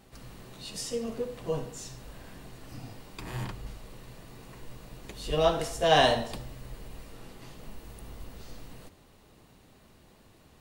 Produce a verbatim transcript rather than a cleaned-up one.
She's saying a good point. She'll understand.